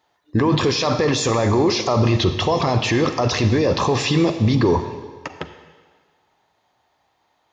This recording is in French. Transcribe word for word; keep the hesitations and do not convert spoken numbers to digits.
L'autre chapelle sur la gauche abrite trois peintures attribuées à Trophime Bigot.